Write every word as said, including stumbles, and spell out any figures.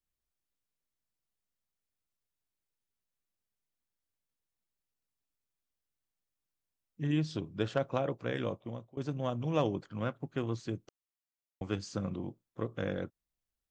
Isso, deixar claro para ele, ó, que uma coisa não anula a outra. Não é porque você está conversando